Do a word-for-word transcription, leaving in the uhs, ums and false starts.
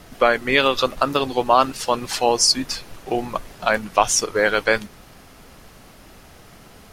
bei mehreren anderen Romanen von Forsyth um ein Was wäre wenn.